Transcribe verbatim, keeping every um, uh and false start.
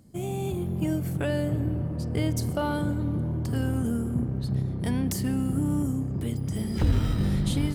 Your friends, it's fun to lose and to pretend she's